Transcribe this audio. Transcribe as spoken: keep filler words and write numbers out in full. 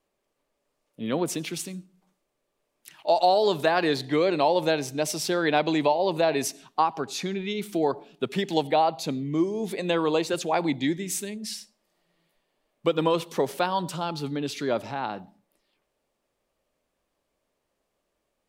And you know what's interesting? All of that is good and all of that is necessary, and I believe all of that is opportunity for the people of God to move in their relationship. That's why we do these things. But the most profound times of ministry I've had